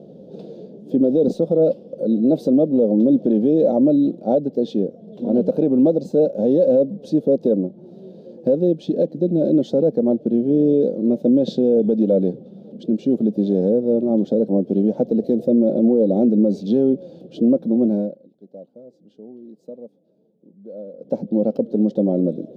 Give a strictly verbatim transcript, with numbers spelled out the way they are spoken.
في مدارس أخرى نفس المبلغ من البريفي عمل عدة أشياء، يعني تقريبا المدرسة هيئها بصفة تامة. هذا باش يأكد لنا أن الشراكة مع البريفي ما ثماش بديل عليه، باش نمشيو في الاتجاه هذا، نعملوا شراكة مع البريفي حتى اللي كان ثم أموال عند المجلس الجهوي باش نمكنوا منها القطاع الخاص باش هو يتصرف تحت مراقبة المجتمع المدني.